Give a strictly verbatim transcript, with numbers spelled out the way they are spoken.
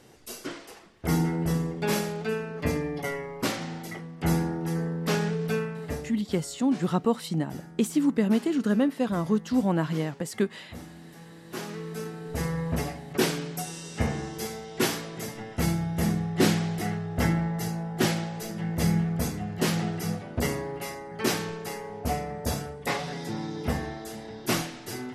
Publication du rapport final. Et si vous permettez, je voudrais même faire un retour en arrière, parce que